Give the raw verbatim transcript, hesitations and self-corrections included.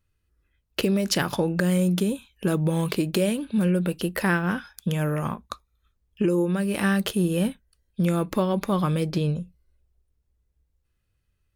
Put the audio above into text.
ki me cako gangigi labongo kigeng ma lube ki kaka nyo rok lobo ma gia ki iye nyo apoka poka me dini.